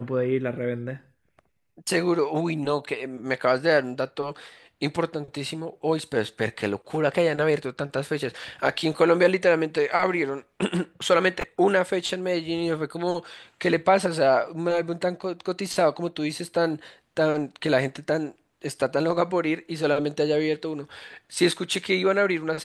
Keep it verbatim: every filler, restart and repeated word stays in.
puede ir, la revende. Seguro, uy, no, que me acabas de dar un dato importantísimo. Uy, espera, espera, qué locura que hayan abierto tantas fechas. Aquí en Colombia literalmente abrieron solamente una fecha en Medellín y fue como, ¿qué le pasa? O sea, un álbum tan co- cotizado como tú dices, tan, tan, que la gente tan, está tan loca por ir y solamente haya abierto uno. Sí escuché que iban a abrir una